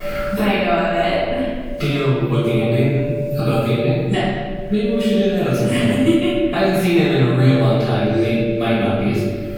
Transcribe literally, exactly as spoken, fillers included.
But I know of it. Do you know what the ending, about the ending? No. Maybe we should do that at some point. I haven't seen him in a real long time. He might not be as